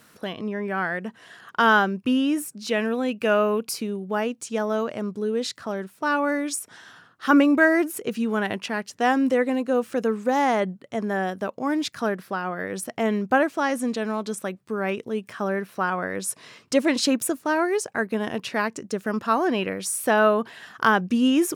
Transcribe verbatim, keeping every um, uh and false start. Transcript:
plant in your yard. Um, bees generally go to white, yellow, and bluish colored flowers. Hummingbirds, if you want to attract them, they're going to go for the red and the, the orange-colored flowers. And butterflies in general just like brightly colored flowers. Different shapes of flowers are going to attract different pollinators. So uh, bees